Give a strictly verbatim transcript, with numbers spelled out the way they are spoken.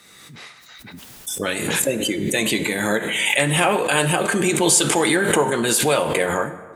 Right. Thank you. Thank you, Gerhard. And how and how can people support your program as well, Gerhard?